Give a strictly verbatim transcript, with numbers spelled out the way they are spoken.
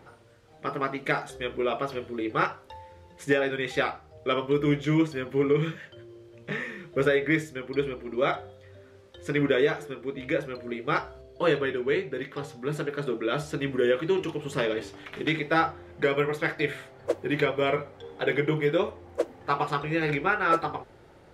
Matematika sembilan puluh delapan sembilan puluh lima, Sejarah Indonesia delapan puluh tujuh sembilan puluh, Bahasa Inggris sembilan puluh sembilan puluh dua, Seni Budaya sembilan puluh tiga sembilan puluh lima. Oh ya, by the way, dari kelas sebelas sampai kelas dua belas seni budaya itu cukup susah ya guys. Jadi kita gambar perspektif. Jadi gambar ada gedung gitu, tampak sampingnya kayak gimana, tampak